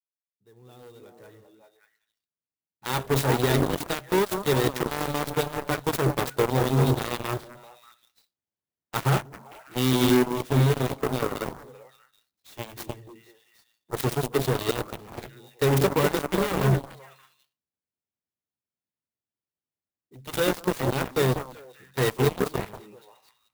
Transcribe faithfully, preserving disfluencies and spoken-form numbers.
de un lado de la calle. Ah, pues ahí hay unos tacos que de hecho nada más venden tacos, el pastor no vende nada más. Ajá. Y muy bonito, la verdad. Sí, sí. Pues es su especialidad. ¿Te gusta poner espina o no? ¿Y tú sabes cocinar? ¿Te, te defiendes?